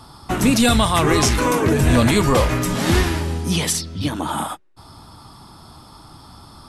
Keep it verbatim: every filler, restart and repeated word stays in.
Meet Yamaha Racing, your new bro. Yes, Yamaha.